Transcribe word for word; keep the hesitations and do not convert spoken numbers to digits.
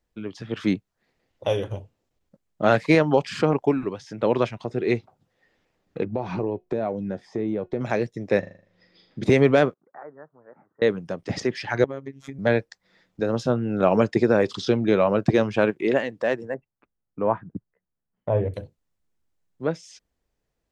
اللي بتسافر فيه. ايوه فاهم. انا كده ما بقعدش الشهر كله، بس انت برضه عشان خاطر ايه، البحر وبتاع والنفسيه، وبتعمل حاجات انت بتعمل بقى عادي هناك من غير حساب، انت ما بتحسبش حاجه بقى في دماغك. ده انا مثلا لو عملت كده هيتخصم لي، لو عملت كده مش عارف ايه، لا انت قاعد هناك لوحدك. ايوه فاهم. بس.